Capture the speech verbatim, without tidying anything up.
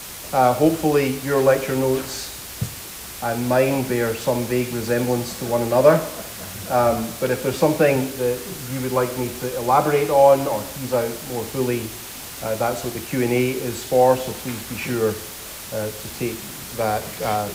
Uh, hopefully your lecture notes and mine bear some vague resemblance to one another. Um, but if there's something that you would like me to elaborate on or tease out more fully, uh, that's what the Q and A is for, so please be sure uh, to take that uh,